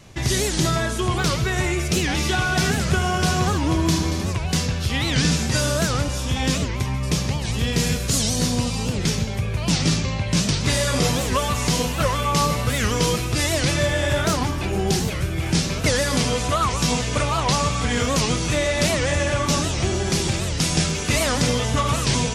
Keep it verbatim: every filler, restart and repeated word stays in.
Mais uma vez que já estamos distantes de tudo. Temos nosso próprio tempo. Temos nosso próprio tempo. Temos nosso